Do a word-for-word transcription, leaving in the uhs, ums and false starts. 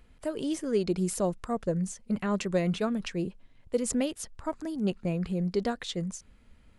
So easily did he solve problems in algebra and geometry that his mates promptly nicknamed him Deductions.